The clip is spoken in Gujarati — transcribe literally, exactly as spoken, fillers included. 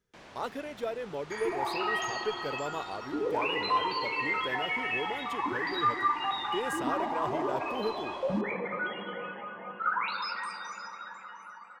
આખરે જ્યારે મોડ્યુલર રસોડું સ્થાપિત કરવામાં આવ્યું ત્યારે મારી પત્ની તેનાથી રોમાંચિત થઈ ગઈ હતી. તે સારગ્રાહી લાગતું હતું.